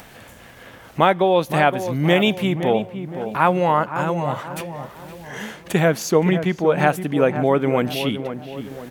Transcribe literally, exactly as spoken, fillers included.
My goal is to have as many people, I want, I want, to have so many people it has to be like more than one sheet.